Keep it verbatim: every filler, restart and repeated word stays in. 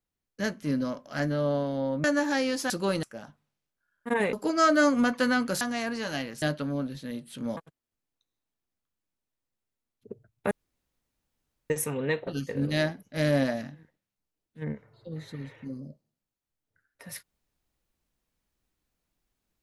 なんていうの、あの、みんな俳優さんすごいなんか、はい。そこがなんまたなんかさんがやるじゃないですかと思うんですね、いつも。あれですもんね、凝っそうでてるのも。すね。ええ。うん。そうそうそう。確か